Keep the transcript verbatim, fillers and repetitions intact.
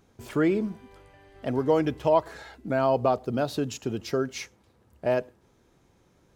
Three, and we're going to talk now about the message to the church at